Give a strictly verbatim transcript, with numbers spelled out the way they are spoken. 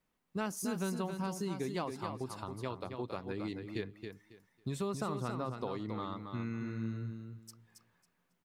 那四分钟它是一个要长不长要短不短的一个影片，你说上传到抖音吗？嗯，